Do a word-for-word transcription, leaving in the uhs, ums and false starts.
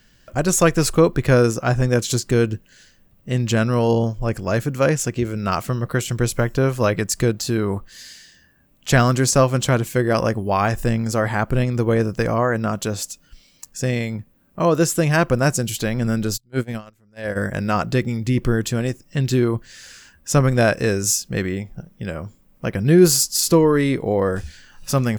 I just like this quote because I think that's just good in general, like life advice, like even not from a Christian perspective. Like it's good to challenge yourself and try to figure out like why things are happening the way that they are, and not just saying, oh, this thing happened, that's interesting, and then just moving on from there and not digging deeper to any into something that is maybe, you know, like a news story or something